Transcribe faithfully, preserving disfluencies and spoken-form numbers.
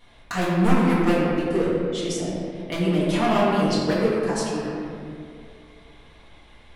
"I know your bread will be good," she said, "and you may count on me as a regular customer."